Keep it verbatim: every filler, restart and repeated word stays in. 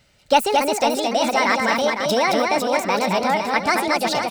કેસિલ અને સ્ટેનલી બે હજાર આઠ માટે જેઆર મોટર્સ મોર્સ બેનર હેઠળ અઠ્યાસી માં જશે.